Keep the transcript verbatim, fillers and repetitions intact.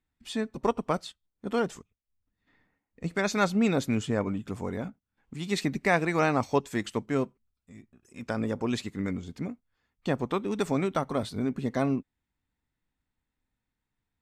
σε το πρώτο patch για το Redfall. Έχει περάσει ένας μήνας στην ουσία από την κυκλοφορία. Βγήκε σχετικά γρήγορα ένα hotfix το οποίο ήταν για πολύ συγκεκριμένο ζήτημα και από τότε ούτε φωνή ούτε ακρόαση. Δεν υπήρχε καν